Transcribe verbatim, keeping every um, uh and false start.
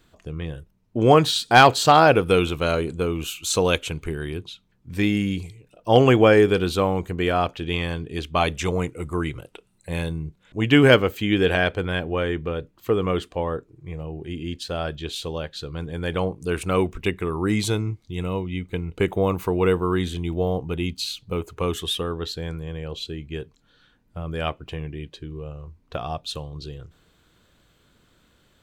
them in. Once outside of those evalu- those selection periods, the only way that a zone can be opted in is by joint agreement. And we do have a few that happen that way, but for the most part, you know, each side just selects them, and, and they don't, there's no particular reason, you know, you can pick one for whatever reason you want, but each, both the Postal Service and the N A L C get um, the opportunity to, uh, to opt zones in.